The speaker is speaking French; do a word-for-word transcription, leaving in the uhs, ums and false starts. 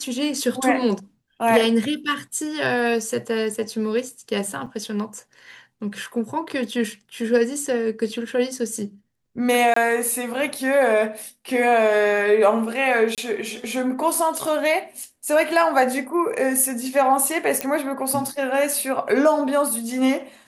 sujets sur tout le Ouais, monde. Il y a ouais. une répartie, euh, cette, euh, cette humoriste qui est assez impressionnante. Donc je comprends que tu, tu choisisses, euh, que tu le choisisses aussi. Mais euh, c'est vrai que, euh, que euh, en vrai, euh, je, je, je me concentrerai. C'est vrai que là, on va du coup euh, se différencier parce que moi, je me concentrerai sur l'ambiance du dîner.